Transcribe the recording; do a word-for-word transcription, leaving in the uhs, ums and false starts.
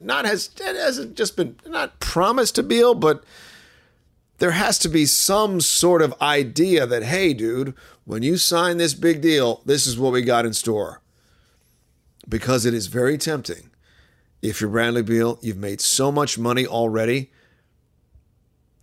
not has it hasn't just been not promised to Beal, but there has to be some sort of idea that, hey, dude, when you sign this big deal, this is what we got in store. Because it is very tempting. If you're Bradley Beal, you've made so much money already.